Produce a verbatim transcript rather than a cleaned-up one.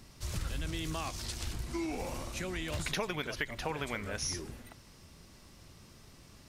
Enemy marked. We can totally win this. We can totally win this.